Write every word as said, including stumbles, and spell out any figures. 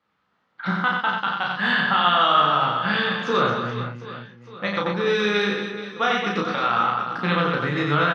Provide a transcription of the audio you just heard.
ああ、そうなんすね。なんか僕、バイクとか車とか全然乗ら